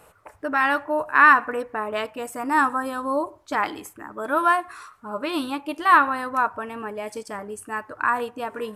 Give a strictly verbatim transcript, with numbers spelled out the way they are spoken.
તો બાળકો આ આપણે પાડ્યા કે શેના અવયવો ચાલીસના, બરાબર. હવે અહીંયા કેટલા અવયવો આપણને મળ્યા છે ચાલીસના? તો આ રીતે આપણે